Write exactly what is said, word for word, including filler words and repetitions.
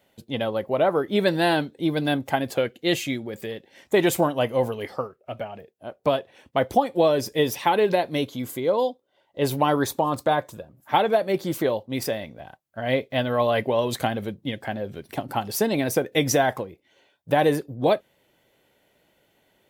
you know, like whatever, even them, even them kind of took issue with it. They just weren't like overly hurt about it. But my point was, is how did that make you feel? Is my response back to them. How did that make you feel, me saying that? Right. And they're all like, well, it was kind of a, you know, kind of a condescending. And I said, exactly. That is what